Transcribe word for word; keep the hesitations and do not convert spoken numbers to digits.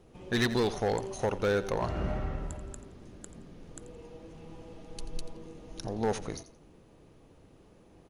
Или был хор, хор до этого? Ловкость.